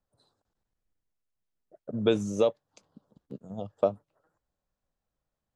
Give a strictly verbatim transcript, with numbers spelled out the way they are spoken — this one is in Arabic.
بالضبط. آه، فاهمك.